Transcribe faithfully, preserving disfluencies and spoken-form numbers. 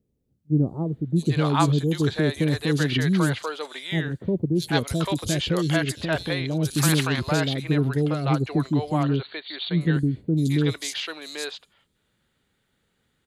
You know, obviously Duke you know, had, Duke has had, you know, had their fair share of transfers over the years. Having a couple this year, Patrick Tape, who was transferring last year, he never really played like Jordan Goldwire, who's a fifth-year senior. He's going to be extremely missed.